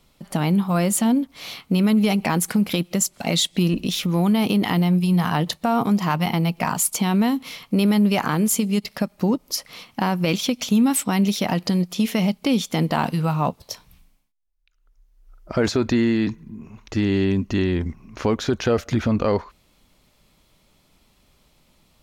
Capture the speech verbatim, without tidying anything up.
Parteien nehmen wir ein ganz konkretes Beispiel. Ich wohne in einem Wiener Altbau und habe eine Gastherme. Nehmen wir an, sie wird kaputt. Äh, welche klimafreundliche Alternative hätte ich denn da überhaupt? Also die, die, die volkswirtschaftlich und auch